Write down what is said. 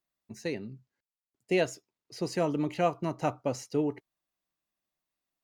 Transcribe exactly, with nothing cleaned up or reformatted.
någonsin. Dels Socialdemokraterna tappar stort